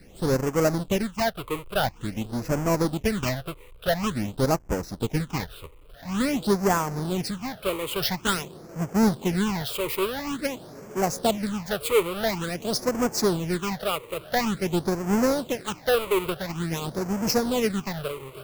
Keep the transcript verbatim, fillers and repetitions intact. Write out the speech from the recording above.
sono regolamentarizzati contratti di diciannove dipendenti che hanno vinto l'apposito concorso. Noi chiediamo innanzitutto alla società di cui il comune è socio unico la stabilizzazione e la trasformazione dei contratti a tempo determinato a tempo indeterminato di diciannove dipendenti.